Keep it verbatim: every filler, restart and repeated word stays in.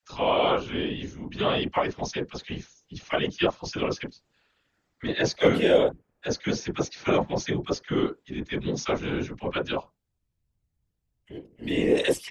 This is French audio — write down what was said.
Il joue bien, il parlait français parce qu'il il fallait qu'il y ait un français dans le script. Mais est-ce que okay, ouais. est-ce que c'est parce qu'il fallait un français ou parce qu'il était bon? Ça, je ne pourrais pas te dire. Mais est-ce